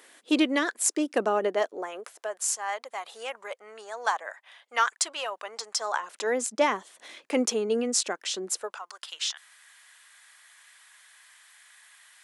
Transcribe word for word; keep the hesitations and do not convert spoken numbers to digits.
He did not speak about it at length, but said that he had written me a letter, not to be opened until after his death, containing instructions for publication.